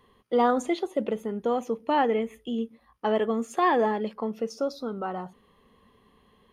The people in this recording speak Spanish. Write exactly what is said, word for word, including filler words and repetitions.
La doncella se presentó a sus padres y, avergonzada, les confesó su embarazo.